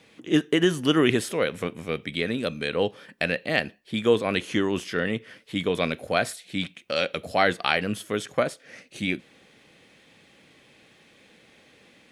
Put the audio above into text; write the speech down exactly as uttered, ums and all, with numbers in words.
It, it is literally his story from a beginning, a middle, and an end. He goes on a hero's journey. He goes on a quest. He uh, acquires items for his quest. He